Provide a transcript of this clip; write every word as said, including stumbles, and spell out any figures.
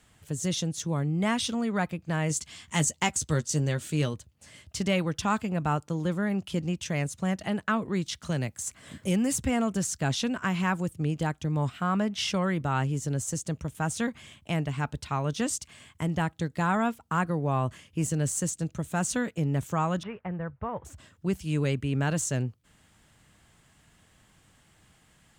physicians who are nationally recognized as experts in their field. Today, we're talking about the liver and kidney transplant and outreach clinics. In this panel discussion, I have with me Doctor Mohammed Shoribah. He's an assistant professor and a hepatologist, and Doctor Gaurav Agarwal. He's an assistant professor in nephrology, and they're both with U A B Medicine.